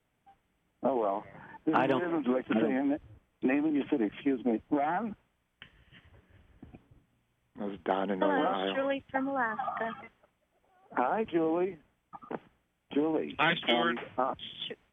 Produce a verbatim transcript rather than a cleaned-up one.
Oh, well. This I don't... Would like to say, naming you said, excuse me. Ron? That was Don in Hello, Ohio. Julie from Alaska. Hi, Julie. Julie. Hi, Stuart. Um, uh,